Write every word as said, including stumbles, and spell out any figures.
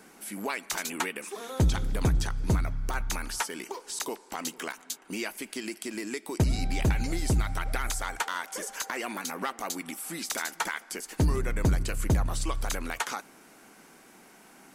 If you whine pan the rhythm, chop them a chop, man a bad man silly. Scope pa me clap. Me a fi killy killy little idiot, and me is not a dancehall artist. I am man a rapper with the freestyle tactics. Murder them like Jeffrey Dahmer, slaughter them like cat.